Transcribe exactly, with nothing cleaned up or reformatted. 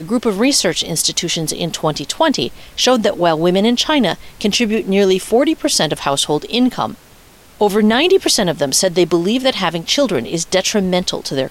A group of research institutions in twenty twenty showed that while women in China contribute nearly forty percent of household income, over ninety percent of them said they believe that having children is detrimental to their